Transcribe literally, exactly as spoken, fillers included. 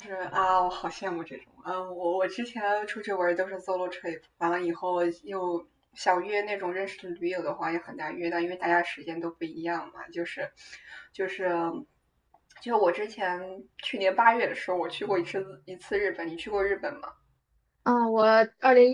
是啊，我好羡慕这种。嗯，我我之前出去玩都是 solo trip， 完了以后又想约那种认识的驴友的话也很难约到，因为大家时间都不一样嘛。就是就是就我之前去年八月的时候，我去过一次一次日本。你去过日本吗？嗯，我二零